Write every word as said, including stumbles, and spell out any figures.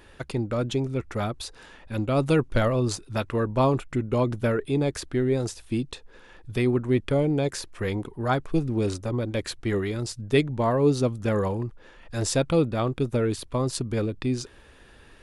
in dodging the traps and other perils that were bound to dog their inexperienced feet, they would return next spring, ripe with wisdom and experience, dig burrows of their own, and settle down to their responsibilities.